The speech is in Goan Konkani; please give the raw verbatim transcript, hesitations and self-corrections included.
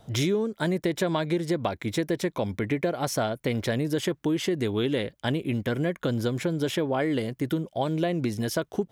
जियोन आनी तेच्या मागीर जे बाकीचे तेचे कॉम्पिटिटर आसा तेंच्यांनी जशे पयशे देंवयले आनी इंटरनॅट कन्जम्पशन जशें वाडलें तितून ऑनलायन बिझनॅसाक खूब